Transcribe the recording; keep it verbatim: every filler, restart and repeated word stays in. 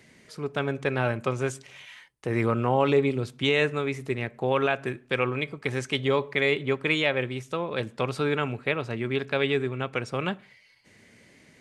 absolutamente nada. Entonces, te digo, no le vi los pies, no vi si tenía cola, te- pero lo único que sé es que yo cre- yo creía haber visto el torso de una mujer, o sea, yo vi el cabello de una persona